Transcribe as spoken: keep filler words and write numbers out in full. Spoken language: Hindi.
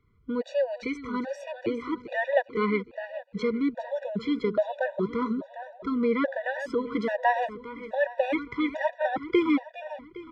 मुझे ऊंचे स्थानों से बेहद डर लगता है। जब मैं बहुत ऊंची जगहों पर होता हूँ तो मेरा गला सूख जाता है और पैर थर-थर कांपते हैं।